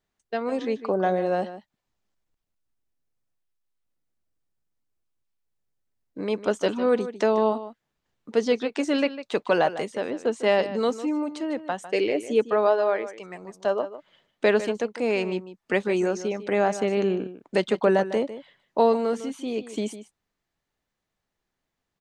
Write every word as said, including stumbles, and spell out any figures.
Está muy rico, la verdad. Mi pastel favorito, pues, yo creo que es el de chocolate, ¿sabes? O sea, no soy mucho de pasteles, sí he probado varios que me han gustado, pero siento que mi preferido siempre va a ser el de chocolate, o no sé si exis